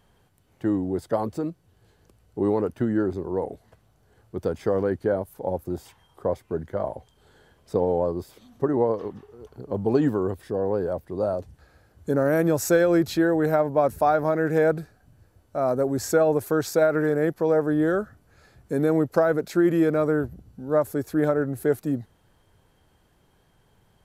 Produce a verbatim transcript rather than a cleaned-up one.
to Wisconsin. We won it two years in a row with that Charolais calf off this crossbred cow. So I was pretty well a believer of Charolais after that. In our annual sale each year, we have about five hundred head uh, that we sell the first Saturday in April every year. And then we private treaty another roughly three hundred fifty